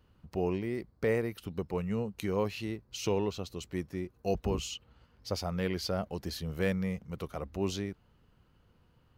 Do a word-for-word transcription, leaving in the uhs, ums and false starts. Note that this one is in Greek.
πολύ πέριξ του πεπονιού και όχι σόλο σας στο σπίτι, όπως σας ανέλησα ότι συμβαίνει με το καρπούζι.